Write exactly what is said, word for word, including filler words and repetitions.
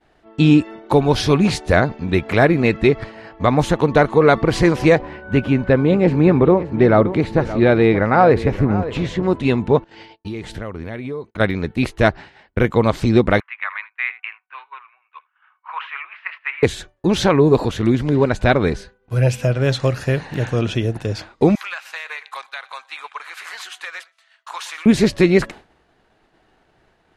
Y como solista de clarinete vamos a contar con la presencia de quien también es miembro de la Orquesta Ciudad de Granada desde hace muchísimo tiempo y extraordinario clarinetista reconocido prácticamente en todo el mundo. José Luis Estellés. Un saludo, José Luis, muy buenas tardes. Buenas tardes, Jorge, y a todos los oyentes. Un placer contar contigo, porque fíjense ustedes, José Luis Estellés